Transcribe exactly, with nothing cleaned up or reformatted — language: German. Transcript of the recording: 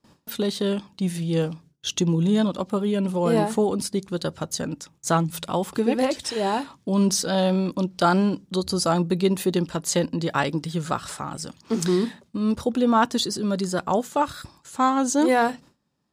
Fläche, die wir stimulieren und operieren wollen, ja. vor uns liegt, wird der Patient sanft aufgeweckt. Geweckt, ja. und, ähm, und dann sozusagen beginnt für den Patienten die eigentliche Wachphase. Mhm. Problematisch ist immer diese Aufwachphase. Ja.